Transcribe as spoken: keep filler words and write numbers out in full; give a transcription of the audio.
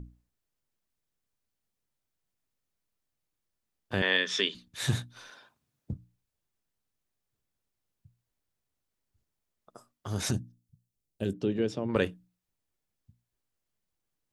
Eh, sí. El tuyo es hombre.